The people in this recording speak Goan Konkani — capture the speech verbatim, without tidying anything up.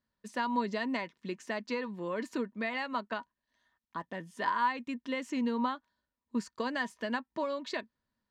दिसा म्हज्या नॅटफ्लिक्साचेर व्हड सूट मेळ्ळ्या म्हाका. आतां जाय तितले सिनेमा हुस्को नासतना पळोवंक शक